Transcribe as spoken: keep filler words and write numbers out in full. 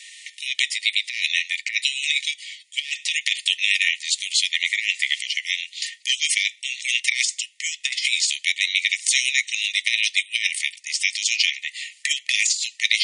competitività nel mercato unico, quattro per tornare al discorso dei migranti che facevamo poco fa, un contrasto più deciso per l'immigrazione con un livello di welfare, di stato sociale più basso per i